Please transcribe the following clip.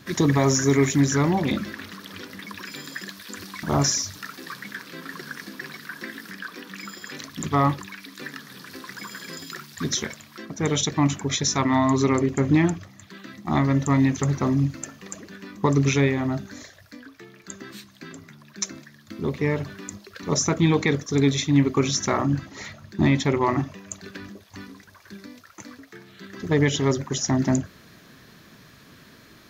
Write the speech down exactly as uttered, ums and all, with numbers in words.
I to dwa z różnych zamówień. Raz. Dwa. I trzy. A te resztę pączków się samo zrobi pewnie. A ewentualnie trochę tam podgrzejemy. Lukier. To ostatni lukier, którego dzisiaj nie wykorzystałem. No i czerwony. Tutaj pierwszy raz wykorzystałem ten.